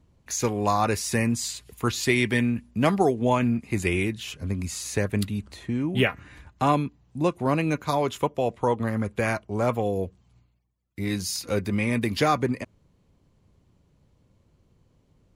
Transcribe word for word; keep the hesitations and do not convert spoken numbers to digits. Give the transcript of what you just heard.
makes a lot of sense for Saban. Number one, his age. I think he's seventy-two. Yeah. Um, look, running a college football program at that level is a demanding job. And